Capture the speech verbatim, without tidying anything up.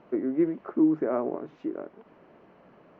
You give me clues sia, !wah! shit lah.